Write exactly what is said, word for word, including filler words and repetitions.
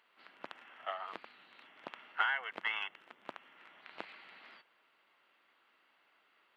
Uh, I would be